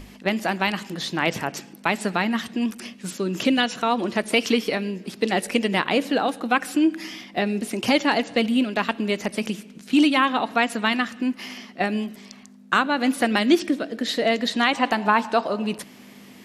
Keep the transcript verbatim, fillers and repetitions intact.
wenn es an Weihnachten geschneit hat. Weiße Weihnachten, das ist so ein Kindertraum. Und tatsächlich, ähm, ich bin als Kind in der Eifel aufgewachsen, ähm, ein bisschen kälter als Berlin. Und da hatten wir tatsächlich viele Jahre auch weiße Weihnachten. Ähm, aber wenn es dann mal nicht geschneit hat, dann war ich doch irgendwie